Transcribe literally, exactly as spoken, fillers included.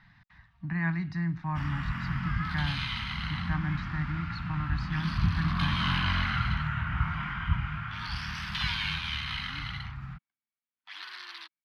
Realitza informes, certificats, dictàmens tècnics, valoracions i peritatges.